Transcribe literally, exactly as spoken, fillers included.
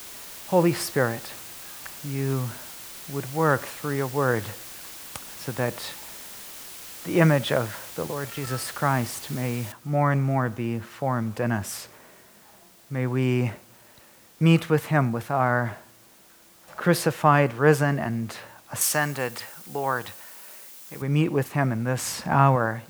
Holy Spirit, you would work through your word so that the image of the Lord Jesus Christ may more and more be formed in us. May we meet with him, with our crucified, risen, and ascended Lord. May we meet with him in this hour